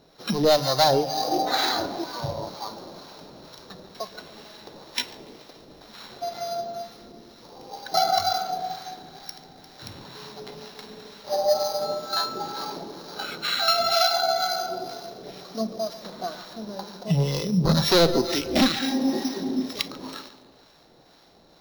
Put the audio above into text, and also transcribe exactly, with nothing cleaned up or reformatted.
Pilihan babae. Eh, buonasera a tutti.